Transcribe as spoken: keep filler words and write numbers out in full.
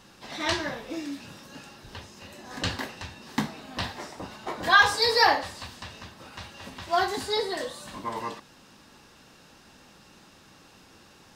Hammering. Got scissors. Lots of scissors.